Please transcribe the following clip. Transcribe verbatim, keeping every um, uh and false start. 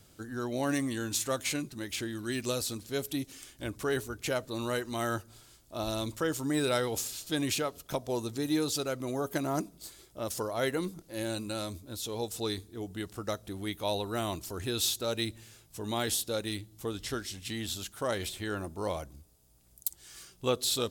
your warning, your instruction to make sure you read lesson fifty, and pray for Chaplain Reitmeyer. Um, pray for me that I will finish up a couple of the videos that I've been working on uh, for Item, and um, and so hopefully it will be a productive week all around for his study, for my study, for the Church of Jesus Christ here and abroad. Let's uh,